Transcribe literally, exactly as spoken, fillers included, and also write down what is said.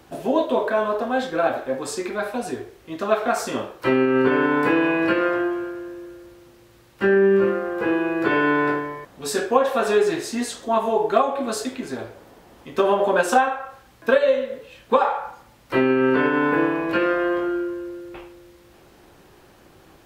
Vou tocar a nota mais grave, é você que vai fazer. Então vai ficar assim, ó. Você pode fazer o exercício com a vogal que você quiser. Então vamos começar? três, quatro.